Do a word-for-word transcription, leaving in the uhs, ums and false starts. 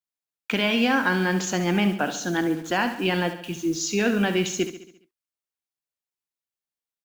Creia en l'ensenyament personalitzat i en l'adquisició d'una disciplina.